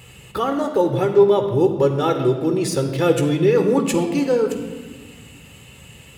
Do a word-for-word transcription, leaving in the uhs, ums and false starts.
કાળના કૌભાંડોમાં ભોગ બનનાર લોકોની સંખ્યા જોઈને હું ચોંકી ગયો છું.